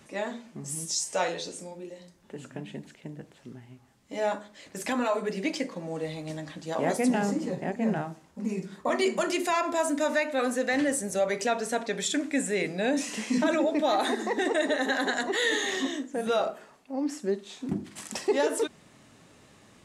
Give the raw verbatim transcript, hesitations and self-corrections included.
Gell? Mhm. Das ist stylisch, das Mobile. Das kannst du ins Kinderzimmer hängen. Ja, das kann man auch über die Wickelkommode hängen, dann kann die auch ja, was genau. tun. Sicher. Ja, genau. Und die, und, die, und die Farben passen perfekt, weil unsere Wände sind so, aber ich glaube, das habt ihr bestimmt gesehen, ne? Hallo Opa! So. Umswitchen. Ja,